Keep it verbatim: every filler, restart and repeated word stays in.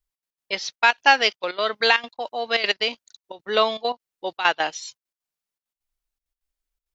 Espata de color blanco o verde, oblongo-ovadas.